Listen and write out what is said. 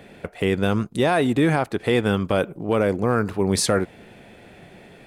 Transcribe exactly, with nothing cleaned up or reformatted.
pay them. Yeah, you do have to pay them. But what I learned when we started